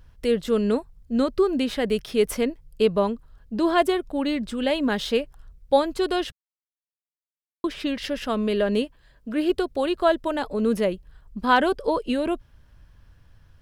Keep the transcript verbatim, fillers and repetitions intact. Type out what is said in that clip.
তের জন্য নতুন দিশা দেখিয়েছেন এবং দুহাজার কুড়ির জুলাই মাসে পঞ্চদশ শীর্ষ সম্মেলনে গৃহীত পরিকল্পনা অনুযায়ী ভারত ও ইউরোপ